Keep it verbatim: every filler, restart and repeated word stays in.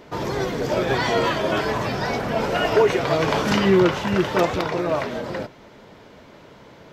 Красиво, чисто собрал.